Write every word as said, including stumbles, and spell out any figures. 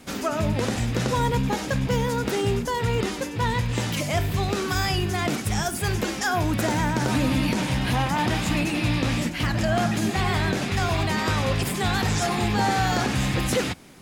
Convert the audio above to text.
Whoa, what about the building buried at the back? Careful mind that it doesn't blow down. We had a dream, had a plan. No, now it's not over.